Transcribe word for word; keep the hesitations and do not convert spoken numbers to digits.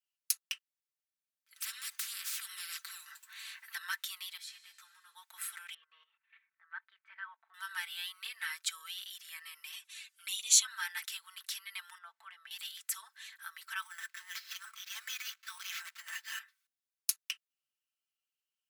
Thamaki nĩ irio ciendetwo mũno gũkũ bũrũri-inĩ. Thamaki itegagwo kuma maria-inĩ na njũĩ iria nene. Nĩ irĩ cama na kĩguni kĩnene mũno kũrĩ mĩĩrĩ itũ. Ikoragwo na calcium iria mĩĩrĩ itũ ĩbataraga.